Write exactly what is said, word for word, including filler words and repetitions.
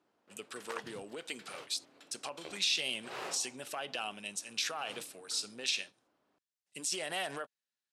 of the proverbial whipping post to publicly shame, signify dominance, and try to force submission. In C N N,